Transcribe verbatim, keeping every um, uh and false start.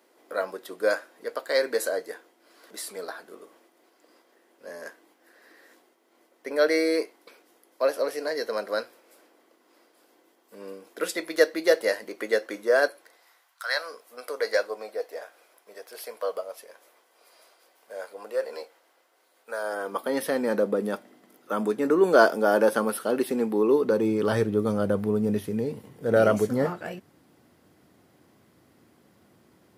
rambut juga, ya pakai air biasa aja. Bismillah dulu. Nah, tinggal di oles-olesin aja teman-teman. Hmm, terus dipijat-pijat ya, dipijat-pijat. Kalian tentu udah jago mijat ya. Mijat itu simpel banget sih ya. Nah, kemudian ini, nah makanya saya nih ada banyak rambutnya. Dulu nggak nggak ada sama sekali di sini bulu, dari lahir juga nggak ada bulunya di sini, nggak ada rambutnya.